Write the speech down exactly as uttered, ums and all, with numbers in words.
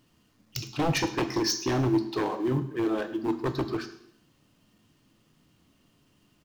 Il principe Cristiano Vittorio era il nipote preferito